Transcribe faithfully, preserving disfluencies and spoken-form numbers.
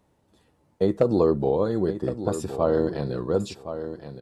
A toddler boy with a pacifier and a red shirt